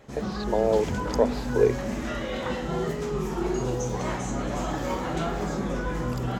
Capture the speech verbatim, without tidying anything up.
It smiled crossly.